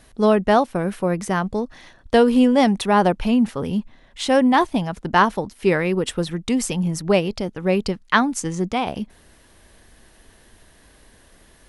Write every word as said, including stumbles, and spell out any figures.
Lord Belpher, for example, though he limped rather painfully, showed nothing of the baffled fury which was reducing his weight at the rate of ounces a day.